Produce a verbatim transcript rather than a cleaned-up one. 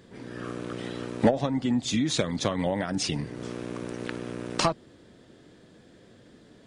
我看見主常在我眼前。